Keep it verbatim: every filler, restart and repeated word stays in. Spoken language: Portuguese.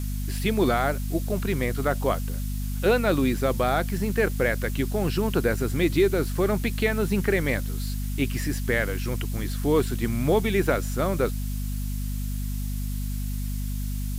Estimular o cumprimento da cota. Ana Luísa Baques interpreta que o conjunto dessas medidas foram pequenos incrementos e que se espera, junto com o esforço de mobilização das